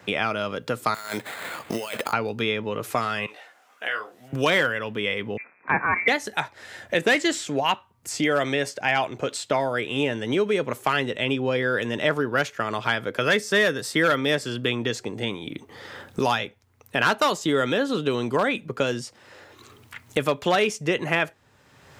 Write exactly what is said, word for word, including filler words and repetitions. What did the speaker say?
out of it to find what I will be able to find or where it'll be able. I, I guess uh, if they just swap Sierra Mist out and put Starry in, then you'll be able to find it anywhere, and then every restaurant will have it, because they said that Sierra Mist is being discontinued. Like, and I thought Sierra Mist was doing great, because if a place didn't have